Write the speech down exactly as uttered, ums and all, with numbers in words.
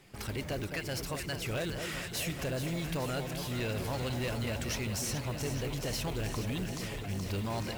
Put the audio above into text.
L'état de catastrophe naturelle suite à la mini-tornade qui, euh, vendredi dernier, a touché une cinquantaine d'habitations de la commune. Une demande